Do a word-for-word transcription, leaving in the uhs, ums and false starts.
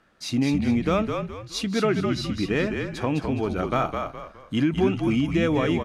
진행 중이던 십일월 이십일에 정 후보자가 일본 의대와의